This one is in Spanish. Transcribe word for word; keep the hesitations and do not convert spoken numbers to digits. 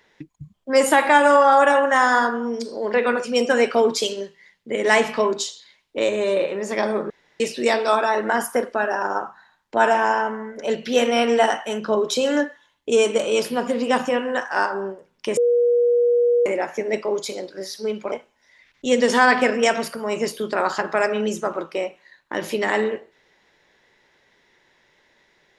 Me he sacado ahora una, un reconocimiento de coaching, de life coach. Eh, me he sacado, estoy estudiando ahora el máster para, para um, el P N L en coaching. Y de, es una certificación um, que es de Federación de Coaching, entonces es muy importante. Y entonces ahora querría, pues como dices tú, trabajar para mí misma porque al final